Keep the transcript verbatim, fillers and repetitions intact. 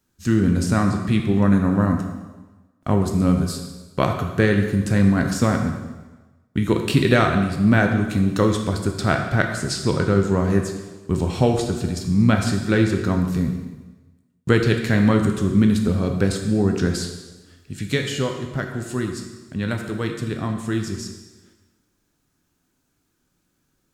threw in the sounds of people running around. I was nervous, but I could barely contain my excitement. We got kitted out in these mad-looking Ghostbuster-type packs that slotted over our heads with a holster for this massive laser gun thing. Redhead came over to administer her best war address. If you get shot, your pack will freeze, and you'll have to wait till it unfreezes.